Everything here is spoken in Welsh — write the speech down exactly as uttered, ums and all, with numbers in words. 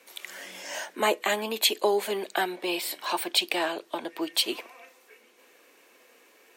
Mae angen i ti ofyn am beth hoffet ti gael yn y bwyty.